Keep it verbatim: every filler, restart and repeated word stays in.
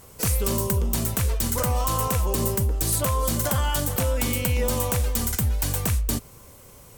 Sto provo soltanto io.